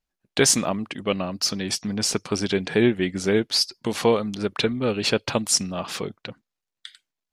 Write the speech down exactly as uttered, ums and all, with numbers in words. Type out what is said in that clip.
Dessen Amt übernahm zunächst Ministerpräsident Hellwege selbst, bevor im September Richard Tantzen nachfolgte.